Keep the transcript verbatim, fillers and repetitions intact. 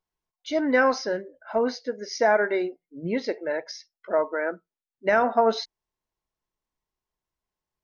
Jim Nelson, host of the Saturday Music Mix program, now hosts